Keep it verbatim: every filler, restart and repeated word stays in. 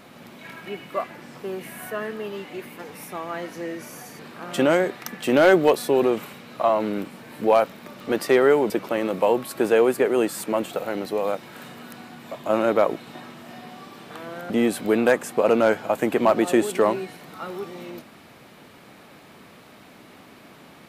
You've got, there's so many different sizes. Um, do you know, do you know what sort of um, wipe material to clean the bulbs? Because they always get really smudged at home as well. I don't know about, um, use Windex, but I don't know, I think it might be I too strong. Use, I wouldn't use